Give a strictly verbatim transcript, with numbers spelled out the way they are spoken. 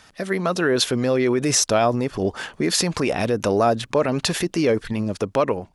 Every mother is familiar with this style nipple. We have simply added the large bottom to fit the opening of the bottle.